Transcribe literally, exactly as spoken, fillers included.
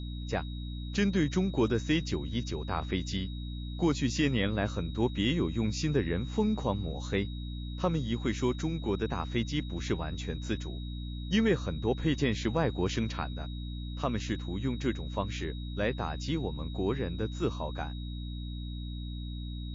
架。针对中国的 C 九一九 大飞机，过去些年来很多别有用心的人疯狂抹黑，他们一会说中国的大飞机不是完全自主，因为很多配件是外国生产的，他们试图用这种方式来打击我们国人的自豪感。